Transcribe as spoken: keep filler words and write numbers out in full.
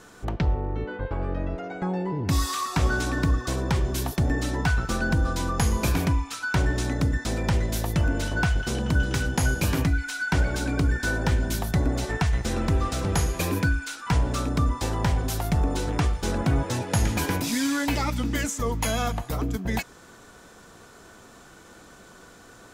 So bad, got to be